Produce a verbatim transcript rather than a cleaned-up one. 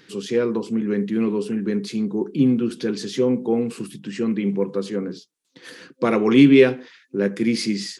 social dos mil veintiuno dos mil veinticinco, industrialización con sustitución de importaciones. Para Bolivia, la crisis